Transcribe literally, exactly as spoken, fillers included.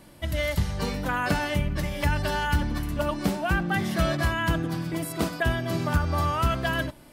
O cara embriagado, louco, apaixonado, escutando uma moda.